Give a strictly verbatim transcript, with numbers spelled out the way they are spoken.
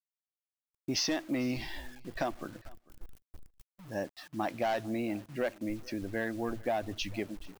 He sent me the Comforter that might guide me and direct me through the very Word of God that you've given to me.